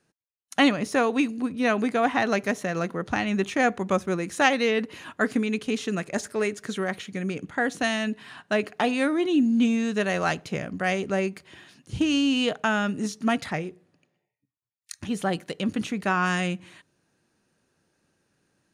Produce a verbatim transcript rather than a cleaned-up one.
Anyway, so we, we, you know, we go ahead, like I said, like we're planning the trip. We're both really excited. Our communication like escalates because we're actually going to meet in person. Like I already knew that I liked him, right? Like he um, is my type. He's like the infantry guy.